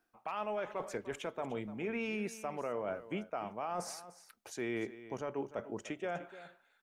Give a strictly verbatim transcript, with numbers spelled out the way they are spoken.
Pánové, chlapci a děvčata, moji milí samurajové, vítám vás při pořadu Tak určitě.